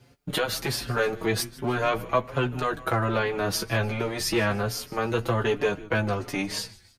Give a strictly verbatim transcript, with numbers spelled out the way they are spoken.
Justice Rehnquist would have upheld North Carolina's and Louisiana's mandatory death penalties,